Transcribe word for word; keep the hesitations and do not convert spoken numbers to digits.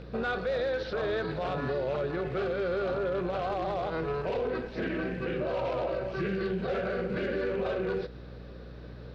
На вишиваною била, ой, чи мила, чи не мила.